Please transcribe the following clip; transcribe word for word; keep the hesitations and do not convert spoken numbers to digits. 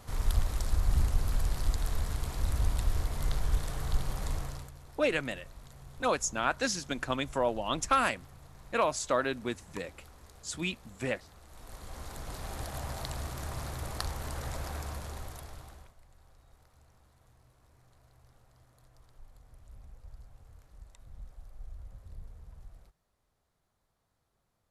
Wait a minute. No, it's not. This has been coming for a long time. It all started with Vic. Sweet Vic.